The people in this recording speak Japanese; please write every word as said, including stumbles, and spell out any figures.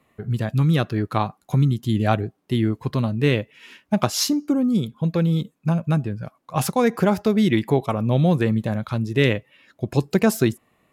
みたいな飲み屋というかコミュニティであるっていうことなんで、なんかシンプルに本当にななんていうんですか、あそこでクラフトビール行こうから飲もうぜみたいな感じでこうポッドキャスト